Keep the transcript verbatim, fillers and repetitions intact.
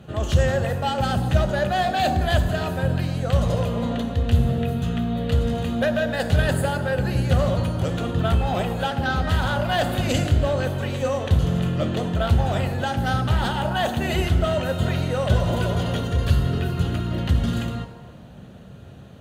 Noche de palacio, bebé me estresa perdido, bebé me estresa perdido, lo encontramos en la cama recinto de frío, lo encontramos en la cama recinto de frío.